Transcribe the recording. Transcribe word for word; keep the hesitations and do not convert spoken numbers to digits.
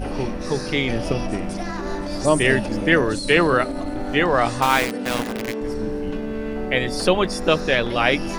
co cocaine or something. something. They're just, they were they were they were a high hell in this movie, and it's so much stuff that I liked